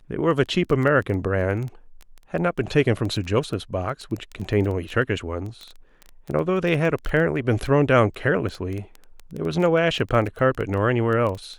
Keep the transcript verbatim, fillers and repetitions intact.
They were of a cheap American brand, had not been taken from Sir Joseph's box, which contained only Turkish ones, and although they had apparently been thrown down carelessly, there was no ash upon the carpet nor anywhere else.